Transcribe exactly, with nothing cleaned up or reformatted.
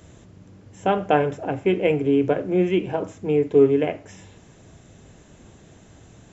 sometimes I feel angry but music helps me to relax